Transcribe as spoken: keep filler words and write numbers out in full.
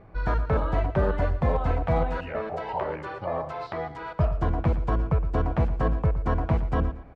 Я кохаю танці.